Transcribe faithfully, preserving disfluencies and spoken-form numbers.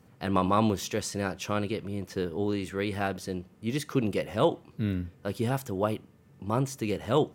And my mum was stressing out, trying to get me into all these rehabs, and you just couldn't get help. Mm. Like, you have to wait months to get help.